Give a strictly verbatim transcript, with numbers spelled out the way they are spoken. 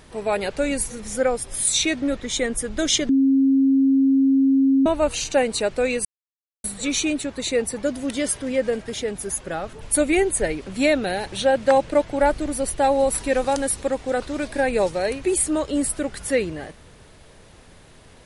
To jest wzrost z siedmiu tysięcy do siedmiu. Mowa wszczęcia to jest z dziesięciu tysięcy do dwudziestu jeden tysięcy spraw. Co więcej, wiemy, że do prokuratur zostało skierowane z prokuratury krajowej pismo instrukcyjne.